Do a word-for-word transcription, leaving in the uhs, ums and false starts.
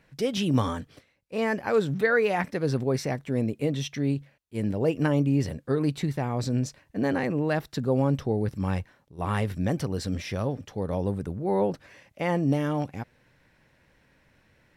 Digimon. And I was very active as a voice actor in the industry in the late nineties and early two thousands, and then I left to go on tour with my live mentalism show, toured all over the world, and now